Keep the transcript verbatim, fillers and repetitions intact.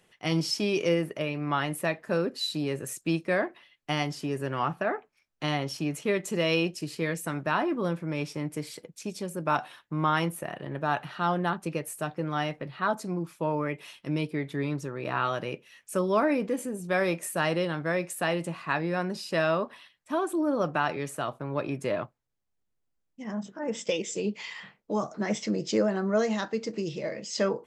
And she is a mindset coach. She is a speaker and she is an author. And she is here today to share some valuable information to sh- teach us about mindset and about how not to get stuck in life and how to move forward and make your dreams a reality. So Lori, this is very exciting. I'm very excited to have you on the show. Tell us a little about yourself and what you do. Yeah, hi, Stacy. Well, nice to meet you. And I'm really happy to be here. So